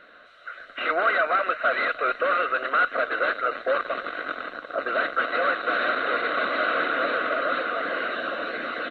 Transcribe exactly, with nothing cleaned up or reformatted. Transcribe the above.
Чего я вам и советую, тоже заниматься обязательно спортом. Обязательно делать зарядку.